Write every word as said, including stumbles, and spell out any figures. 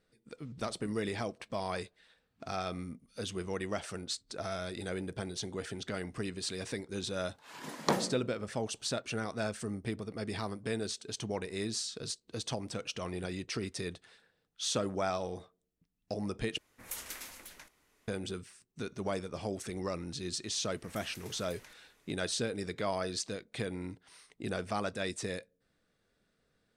that's been really helped by, um, as we've already referenced, uh, you know, Independence and Griffins going previously. I think there's a, still a bit of a false perception out there from people that maybe haven't been as, as to what it is. As, as Tom touched on, you know, you're treated so well on the pitch in terms of the, the way that the whole thing runs is, is so professional. So, you know, certainly the guys that can, you know, validate it